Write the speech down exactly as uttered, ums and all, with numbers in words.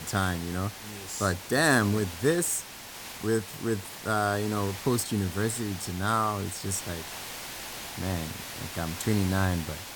time, you know. Yes. But damn, with this, with with uh, you know, post university to now, it's just like, man, like I'm twenty-nine, but